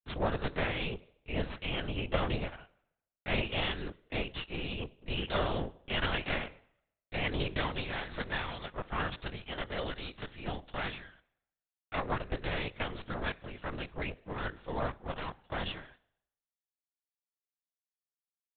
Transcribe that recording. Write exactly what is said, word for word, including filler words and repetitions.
word of the day is anhedonia. A N H E D O N I A. Anhedonia is a noun that refers to the inability to feel pleasure. Our word of the day comes directly from the Greek word for without pleasure.